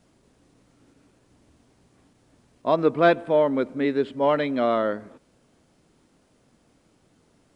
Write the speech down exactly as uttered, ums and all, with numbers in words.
On the platform with me this morning are